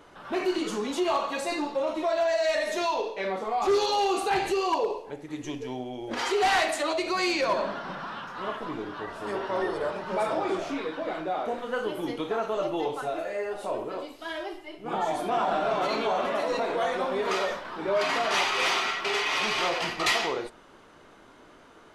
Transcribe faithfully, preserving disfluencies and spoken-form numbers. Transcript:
Mettiti giù, in ginocchio, seduto, non ti voglio vedere, giù! Eh, ma sono... Giù, stai giù! Mettiti giù, giù! Silenzio, lo dico io! Non ho capito di corso. Io ho paura, non posso. Ma puoi uscire, puoi andare. Ti hanno dato tutto, ti ha dato la borsa, eh, lo so, però... Si spara, questo è... No, si spara, no, no, no, mettiti qua, io non mi devo alzare. Per favore.